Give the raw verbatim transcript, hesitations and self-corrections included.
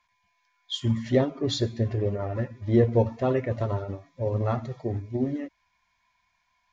Sul fianco settentrionale vi è portale catalano ornato con bugne.